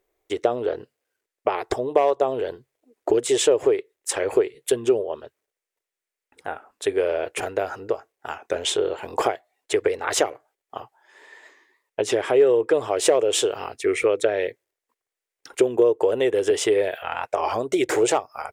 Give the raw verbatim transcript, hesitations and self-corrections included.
己当人，把同胞当人，国际社会才会尊重我们。啊，这个传单很短啊，但是很快就被拿下了啊。而且还有更好笑的是啊，就是说在中国国内的这些啊导航地图上啊，